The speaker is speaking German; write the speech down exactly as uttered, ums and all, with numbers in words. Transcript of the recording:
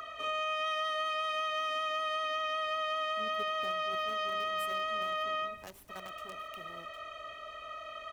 Ludwig Ganghofer wurde im selben Jahr von ihm als Dramaturg geholt.